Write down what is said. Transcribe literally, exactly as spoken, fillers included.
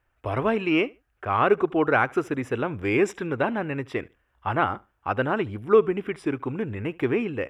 பரவாயில்லையே, காருக்கு போடுற ஆக்சஸரீஸ் எல்லாம் வேஸ்ட்னு தான் நான் நினைச்சேன். ஆனா அதனால இவ்ளோ பெனிஃபிட்ஸ் இருக்கும்னு நினைக்கவே இல்ல.